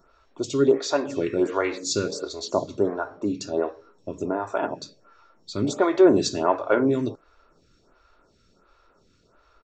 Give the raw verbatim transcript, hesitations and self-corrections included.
just to really accentuate those raised surfaces and start to bring that detail of the mouth out. So I'm just going to be doing this now, but only on the